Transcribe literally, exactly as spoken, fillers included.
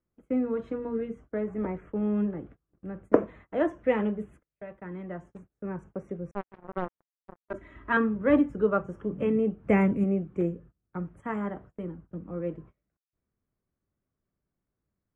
Since watching movies, pressing my phone, like nothing. I just pray I know this strike can end as soon as possible. I'm ready to go back to school anytime, any day. I'm tired of staying at home already.